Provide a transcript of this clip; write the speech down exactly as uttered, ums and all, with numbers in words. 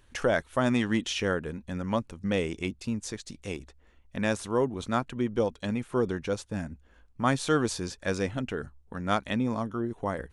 track finally reached Sheridan in the month of May eighteen sixty-eight, and as the road was not to be built any further just then, my services as a hunter were not any longer required.